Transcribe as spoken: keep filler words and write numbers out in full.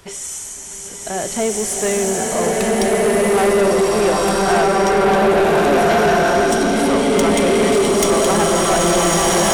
This, uh, a tablespoon of Mario Bouillon. Um,